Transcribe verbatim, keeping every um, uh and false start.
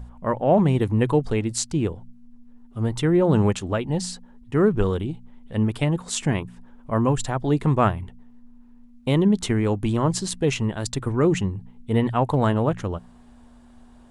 are all made of nickel-plated steel, a material in which lightness, durability, and mechanical strength are most happily combined, and a material beyond suspicion as to corrosion in an alkaline electrolyte.